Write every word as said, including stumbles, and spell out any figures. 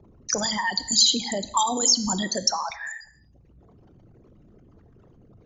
glad, as she had always wanted a daughter.